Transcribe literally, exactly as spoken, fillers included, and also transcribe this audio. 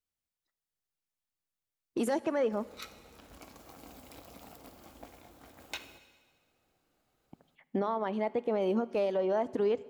¿Y sabes qué me dijo? No, imagínate que me dijo que lo iba a destruir